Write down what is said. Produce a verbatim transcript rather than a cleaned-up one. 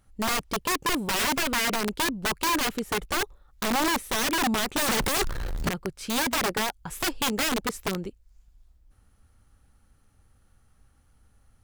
నా టికెట్ను వాయిదా వేయడానికి బుకింగ్ ఆఫీసర్తో అన్నిసార్లు మాట్లాడాక నాకు చీదరగా, అసహ్యంగా అనిపిస్తోంది.